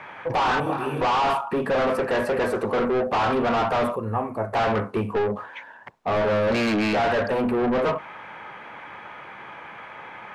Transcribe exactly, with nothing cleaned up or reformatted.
पानी भी वाष्पीकरण से कैसे कैसे तो करके वो पानी बनाता है, उसको नम करता है मिट्टी को, और क्या कहते हैं कि वो मतलब